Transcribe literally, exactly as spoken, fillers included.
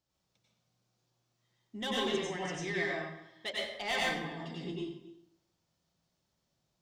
Nobody is born as a hero, but everyone can be.